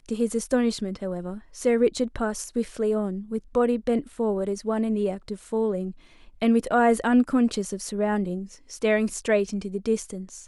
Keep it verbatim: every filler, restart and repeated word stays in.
To his astonishment, however, Sir Richard passed swiftly on, with body bent forward as one in the act of falling, and with eyes unconscious of surroundings, staring straight into the distance.